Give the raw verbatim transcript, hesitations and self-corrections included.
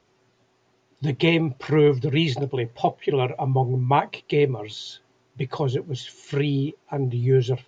The game proved reasonably popular among Mac gamers because it was free and user-friendly.